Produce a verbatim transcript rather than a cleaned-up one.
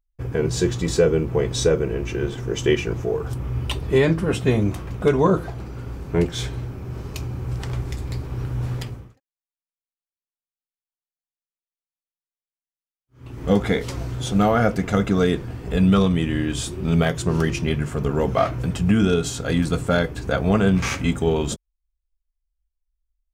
and sixty-seven point seven inches for station four. Interesting. Good work. Thanks. Okay, so now I have to calculate in millimeters the maximum reach needed for the robot. And to do this, I use the fact that one inch equals